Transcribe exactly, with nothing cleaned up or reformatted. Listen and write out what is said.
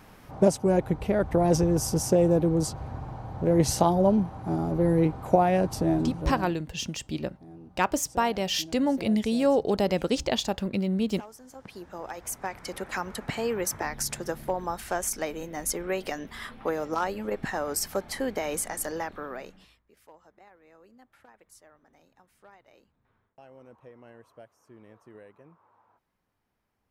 Best way I could characterize it is to say that it was very solemn, uh, very quiet and, Die Paralympischen Spiele. Gab es bei der Stimmung in Rio oder der Berichterstattung in den Medien Thousands of people are expected to come to pay respects to the former First Lady Nancy Reagan, who will lie in repose for two days as a laboratory before her burial in a private ceremony on Friday. I want to pay my respects to Nancy Reagan.